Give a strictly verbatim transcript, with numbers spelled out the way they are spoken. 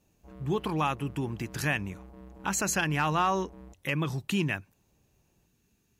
do outro lado do Mediterrâneo. A Sassani Halal é marroquina.